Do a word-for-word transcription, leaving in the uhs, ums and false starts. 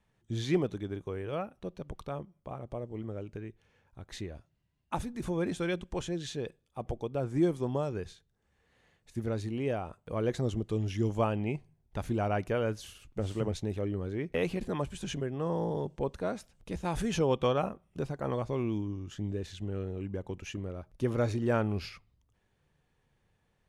ζει με τον κεντρικό ήρωα, τότε αποκτά πάρα, πάρα πολύ μεγαλύτερη αξία. Αυτή τη φοβερή ιστορία του πώς έζησε από κοντά δύο εβδομάδες στη Βραζιλία ο Αλέξανδρος με τον Γιωβάνι, τα φιλαράκια, δηλαδή να σας βλέπουμε συνέχεια όλοι μαζί, έχει έρθει να μας πει στο σημερινό podcast και θα αφήσω εγώ τώρα, δεν θα κάνω καθόλου συνδέσεις με Ολυμπιακό του σήμερα και Βραζιλιάνους.